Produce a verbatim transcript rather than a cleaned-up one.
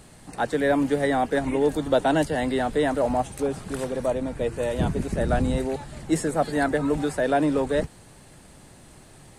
आंचल era में जो है यहाँ पे हम लोगों को कुछ बताना चाहेंगे यहाँ पे यहाँ पे मॉस्टर्स के वगैरह बारे में कैसे है। यहाँ पे जो सैलानी है वो इस हिसाब से यहाँ पे हम लोग जो सैलानी लोग है